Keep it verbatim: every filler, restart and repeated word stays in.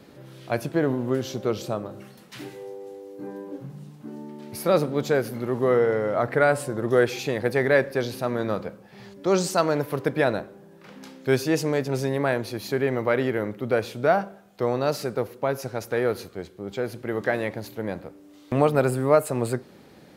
А теперь выше то же самое. Сразу получается другой окрас и другое ощущение, хотя играют те же самые ноты. То же самое на фортепиано. То есть если мы этим занимаемся, все время варьируем туда-сюда, то у нас это в пальцах остается, то есть получается привыкание к инструменту. Можно развиваться музыкально.